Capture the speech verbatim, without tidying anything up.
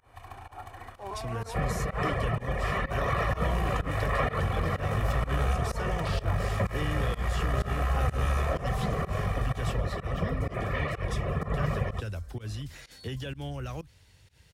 Tim la Suisse également. Alors apparemment le double tackle de Radicard est fermé entre Salange et euh, si vous allez avoir des complications assez larges, également sur la rocade, la rocade à Poisy et également la rocade